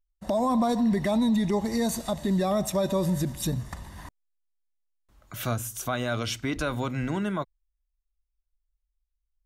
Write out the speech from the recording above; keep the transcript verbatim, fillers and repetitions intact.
Bauarbeiten begannen jedoch erst ab dem Jahre zweitausendsiebzehn. Fast zwei Jahre später wurden nun im